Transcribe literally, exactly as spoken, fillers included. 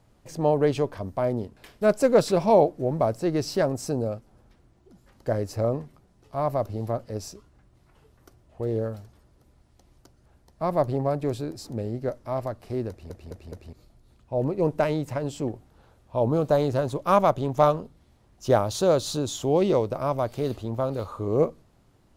maximal ratio combining。那这个时候，我们把这个项次呢改成阿尔法平方 s，where 阿尔法平方就是每一个阿尔法 k 的平平平平。好，我们用单一参数。好，我们用单一参数阿尔法平方，假设是所有的阿尔法 k 的平方的和。